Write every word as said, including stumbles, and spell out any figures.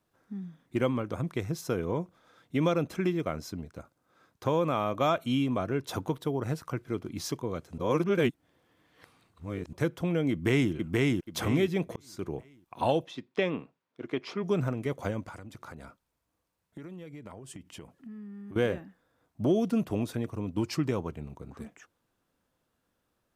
음. 이런 말도 함께 했어요. 이 말은 틀리지가 않습니다. 더 나아가 이 말을 적극적으로 해석할 필요도 있을 것 같은데 어른들의 뭐 대통령이 매일 매일 정해진 코스로 아홉 시 땡 이렇게 출근하는 게 과연 바람직하냐 이런 이야기 나올 수 있죠. 음, 왜? 네. 모든 동선이 그러면 노출되어 버리는 건데. 그렇죠.